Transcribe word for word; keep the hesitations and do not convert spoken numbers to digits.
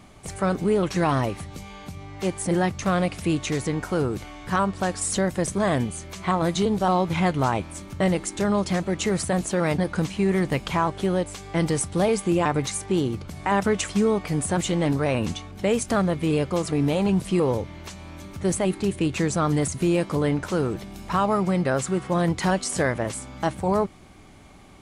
It's front-wheel drive. Its electronic features include complex surface lens, halogen bulb headlights, an external temperature sensor and a computer that calculates and displays the average speed, average fuel consumption and range, based on the vehicle's remaining fuel. The safety features on this vehicle include power windows with one-touch service, a four